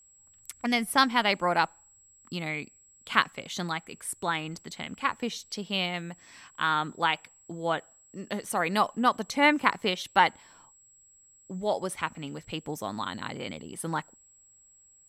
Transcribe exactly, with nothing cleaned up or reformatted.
And then somehow they brought up, you know, catfish and like explained the term catfish to him, um, like what, sorry, not not the term catfish, but what was happening with people's online identities and like